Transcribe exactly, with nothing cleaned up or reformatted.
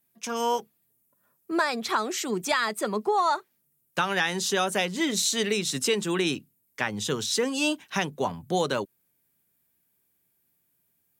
出。漫长暑假怎么过？当然是要在日式历史建筑里感受声音和广播的